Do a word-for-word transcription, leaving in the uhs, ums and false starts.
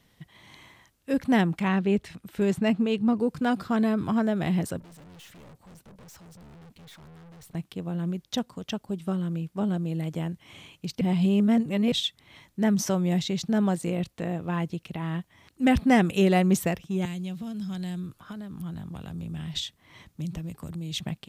Ők nem kávét főznek még maguknak, hanem, hanem ehhez a bizonyos fiókhoz, dobozhoz nyúlnak, és onnan vesznek ki valamit, csak, csak hogy valami, valami legyen. És Hémen és nem szomjas, és nem azért vágyik rá, mert nem élelmiszer hiánya van, hanem, hanem, hanem valami más, mint amikor mi is meg